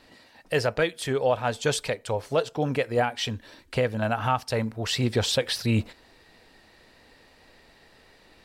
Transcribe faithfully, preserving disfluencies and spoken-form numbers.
is about to or has just kicked off. Let's go and get the action, Kevin, and at half-time we'll see if your six three